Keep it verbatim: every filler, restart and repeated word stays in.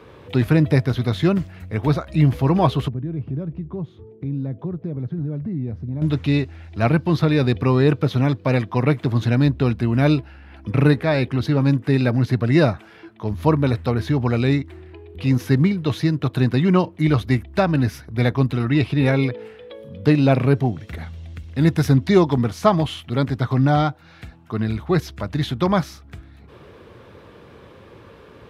Diferente a esta situación, el juez informó a sus superiores jerárquicos en la Corte de Apelaciones de Valdivia, señalando que la responsabilidad de proveer personal para el correcto funcionamiento del tribunal recae exclusivamente en la municipalidad, conforme a lo establecido por la ley quince mil doscientos treinta y uno y los dictámenes de la Contraloría General de la República. En este sentido, conversamos durante esta jornada con el juez Patricio Tomás